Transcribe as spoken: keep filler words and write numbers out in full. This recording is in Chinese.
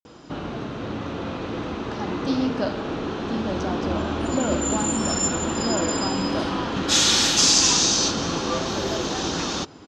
看第一个，第一个叫做乐观的，乐观的。